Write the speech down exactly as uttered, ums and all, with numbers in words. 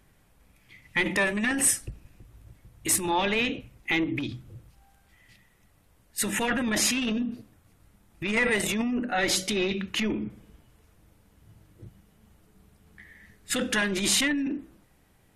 and terminals small a and b. So for the machine we have assumed a state Q. So transition